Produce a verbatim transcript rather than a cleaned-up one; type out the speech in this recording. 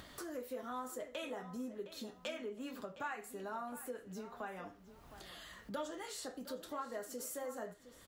Notre référence est la Bible qui est le livre par excellence du croyant. Dans Genèse chapitre trois, versets seize à